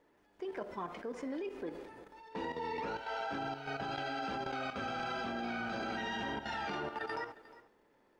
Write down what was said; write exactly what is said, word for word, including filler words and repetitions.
Think of particles in a liquid.